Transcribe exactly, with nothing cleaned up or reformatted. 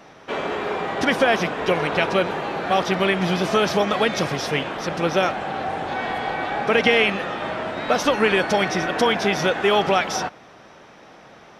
To be fair to Jonathan Kaplan, Martin Williams was the first one that went off his feet, simple as that. But again, that's not really the point, is the point is that the All Blacks